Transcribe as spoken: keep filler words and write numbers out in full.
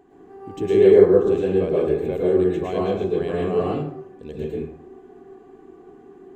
Today are represented by the Confederate Triumph of the Grand Run and the